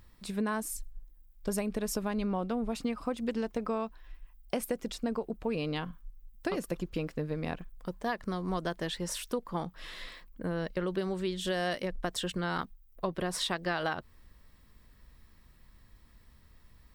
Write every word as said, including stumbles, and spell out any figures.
w nas to zainteresowanie modą właśnie choćby dla tego estetycznego upojenia. To jest taki piękny wymiar. O tak, no moda też jest sztuką. Ja lubię mówić, że jak patrzysz na obraz Chagalla,